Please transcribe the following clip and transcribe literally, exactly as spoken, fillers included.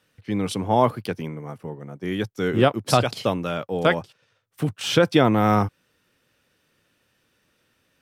kvinnor som har skickat in de här frågorna. Det är jätteuppskattande. Ja, och tack. Fortsätt gärna